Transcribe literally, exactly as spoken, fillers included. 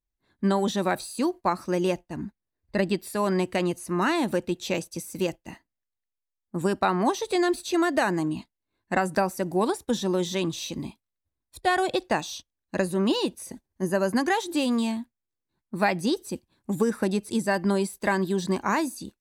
Но уже вовсю пахло летом. Традиционный конец мая в этой части света. «Вы поможете нам с чемоданами?» – раздался голос пожилой женщины. «Второй этаж. Разумеется, за вознаграждение». Водитель, выходец из одной из стран Южной Азии,